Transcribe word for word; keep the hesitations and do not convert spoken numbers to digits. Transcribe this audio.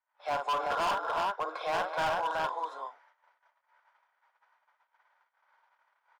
Herr Wondra und Herr Gaurahuso.